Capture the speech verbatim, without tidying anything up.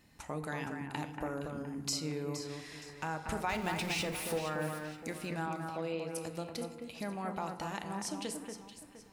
program at Burton to uh, provide mentorship for your female employees. I'd love to hear more about that, and also just